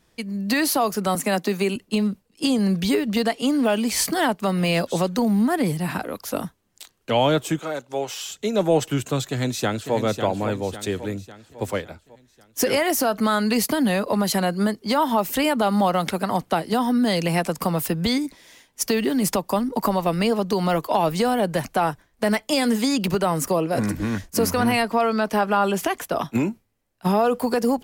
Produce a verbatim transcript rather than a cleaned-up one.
Du sa också, dansken, att du vill in, inbjud, bjuda in våra lyssnare att vara med och vara domare i det här också. Ja, jag tycker att vårs, en av våra lyssnare ska ha en chans för att vara domare i vår tävling på fredag. Så är det så att man lyssnar nu och man känner att men jag har fredag morgon klockan åtta, jag har möjlighet att komma förbi studion i Stockholm och komma och vara med och vara domare och avgöra detta, denna envig på dansgolvet. Mm-hmm. Så ska man hänga kvar och med att tävla alldeles strax då? Mm. Har du kokat ihop